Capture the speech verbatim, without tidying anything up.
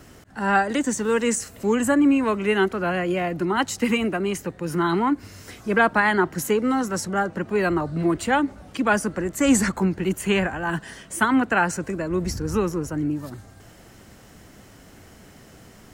Uh, letos je bilo res ful zanimivo, glede na to, da je domač teren, da mesto poznamo. Je bila pa ena posebnost, da so bila prepovedana območja, ki pa so precej zakomplicirala samo traso, tako da je bilo v bistvu zelo, zelo zanimivo.